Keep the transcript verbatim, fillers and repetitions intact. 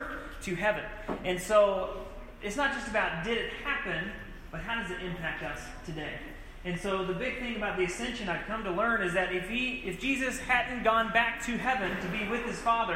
to heaven. And so it's not just about did it happen, but how does it impact us today? And so the big thing about the ascension I've come to learn is that if he, if Jesus hadn't gone back to heaven to be with his Father,